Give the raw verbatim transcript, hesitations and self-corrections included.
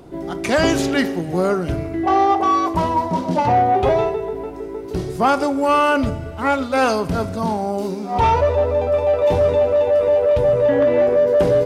I can't sleep for worrying. For the one I love have gone.